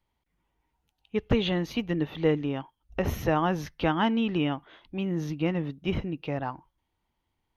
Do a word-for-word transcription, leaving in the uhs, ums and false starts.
Iṭij ansi d-neflali, ass-a azekka ad nili, mi nezga nbedd i tnekra.